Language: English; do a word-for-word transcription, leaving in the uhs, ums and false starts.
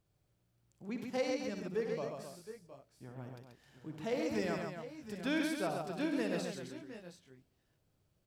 We pay them the big bucks. You're right. We pay them to do stuff, to do ministry.